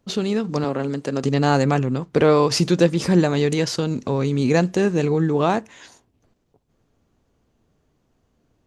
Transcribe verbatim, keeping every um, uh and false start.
Estados Unidos, bueno, realmente no tiene nada de malo, ¿no? Pero si tú te fijas, la mayoría son o inmigrantes de algún lugar.